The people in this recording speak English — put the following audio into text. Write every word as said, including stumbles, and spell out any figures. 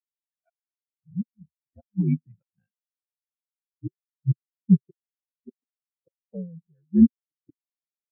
What do you think of that?